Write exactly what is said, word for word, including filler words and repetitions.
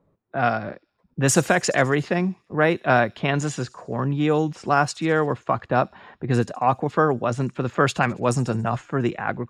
uh, this affects everything, right? Uh, Kansas's corn yields last year were fucked up because its aquifer wasn't, for the first time, it wasn't enough for the agriculture.